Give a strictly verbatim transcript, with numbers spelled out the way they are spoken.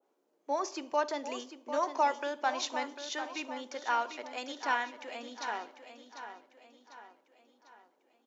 Most importantly, Most importantly no corporal punishment no corporal should punishment be meted out at any time to any child.